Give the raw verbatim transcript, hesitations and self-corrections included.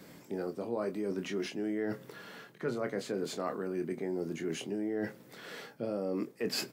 you know, the whole idea of the Jewish New Year, because like I said, it's not really the beginning of the Jewish New Year. Um, it's